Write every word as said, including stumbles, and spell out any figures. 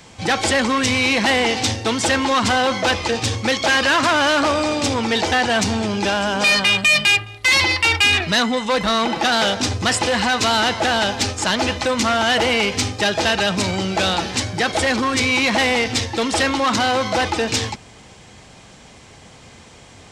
जब से हुई है तुमसे मोहब्बत मिलता रहा हूँ मिलता रहूँगा। मैं हूँ वो ढोंका मस्त हवा का संग तुम्हारे चलता रहूँगा। जब से हुई है तुमसे मोहब्बत